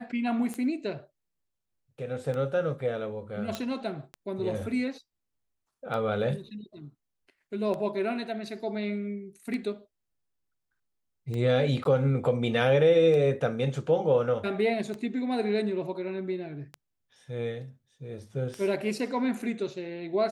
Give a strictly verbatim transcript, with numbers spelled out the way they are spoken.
espinas muy finitas. ¿Que no se notan o que a la boca? No se notan. Cuando yeah. los fríes. Ah, vale. No se notan. Los boquerones también se comen fritos. Yeah. Y con, con vinagre también, supongo, ¿o no? También, eso es típico madrileño, los boquerones en vinagre. Sí, sí, esto es... Pero aquí se comen fritos, eh, igual